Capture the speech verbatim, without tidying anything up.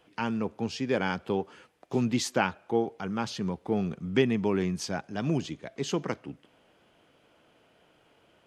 hanno considerato con distacco, al massimo con benevolenza, la musica e soprattutto